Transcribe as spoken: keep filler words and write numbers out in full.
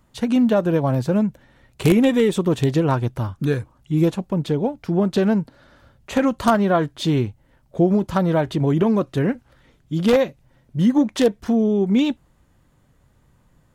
책임자들에 관해서는 개인에 대해서도 제재를 하겠다. 네. 이게 첫 번째고, 두 번째는 최루탄이랄지 고무탄이랄지 뭐 이런 것들, 이게 미국 제품이